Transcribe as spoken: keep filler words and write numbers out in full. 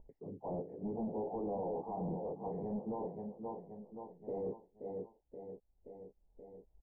un poco los ámbitos. Por ejemplo, ejemplo, ejemplo, eh, eh, eh, eh, eh,